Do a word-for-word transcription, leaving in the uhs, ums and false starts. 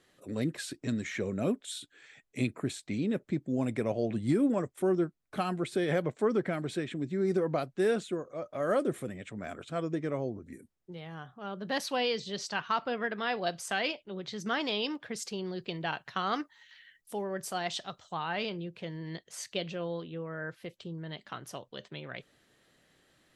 links in the show notes. And Christine, if people want to get a hold of you, want to further conversation, have a further conversation with you, either about this or, or other financial matters, how do they get a hold of you? Yeah, well, the best way is just to hop over to my website, which is my name, christine luken dot com forward slash apply, and you can schedule your fifteen minute consult with me right